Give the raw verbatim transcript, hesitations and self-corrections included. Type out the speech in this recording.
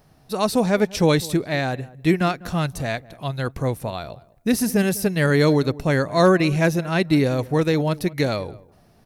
also have a choice to add Do Not Contact on their profile. This is in a scenario where the player already has an idea of where they want to go.